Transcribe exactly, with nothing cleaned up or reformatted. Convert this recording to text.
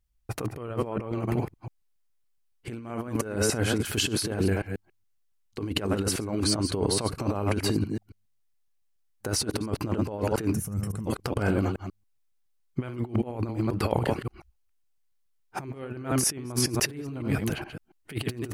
att börja vardagarna på. Hilmar var inte särskilt förtjust i heller. De gick alldeles för långsamt och saknade all rutin. Dessutom öppnade badet inte förrän klockan åtta på helgerna. Vem vill gå och bada med på dagen? Han började med att simma sin trehundra meter, vilket inte